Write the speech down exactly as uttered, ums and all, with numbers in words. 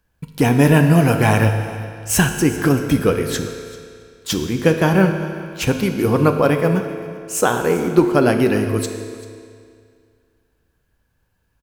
Camera नलगाएर साँच्चै गल्ती गरेछु। चोरीका कारण क्षति बेहोर्न परेकामा साह्रै दुःख लागिरहेको छ।